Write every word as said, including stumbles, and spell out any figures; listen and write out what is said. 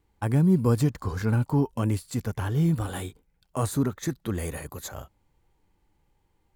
आगामी बजेट घोषणाको अनिश्चितताले मलाई असुरक्षित तुल्याइरहेको छ।